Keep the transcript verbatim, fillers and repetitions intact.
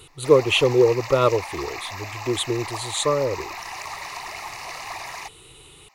He was going to show me all the battlefields and introduce me into society.